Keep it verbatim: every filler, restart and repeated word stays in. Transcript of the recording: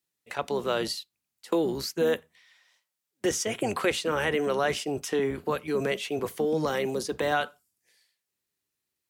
a couple of those tools. The the second question I had in relation to what you were mentioning before, Lane, was about